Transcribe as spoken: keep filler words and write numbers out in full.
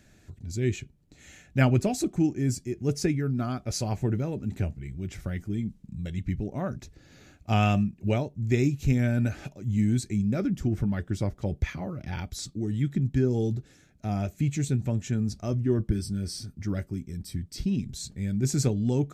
organization. Now, what's also cool is, it, let's say you're not a software development company, which frankly, many people aren't. Um, well, they can use another tool from Microsoft called Power Apps, where you can build uh, features and functions of your business directly into Teams. And this is a low